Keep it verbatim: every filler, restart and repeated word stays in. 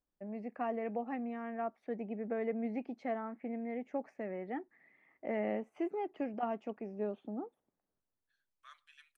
müzikalleri, Bohemian Rhapsody gibi böyle müzik içeren filmleri çok severim. Ee, siz ne tür daha çok izliyorsunuz?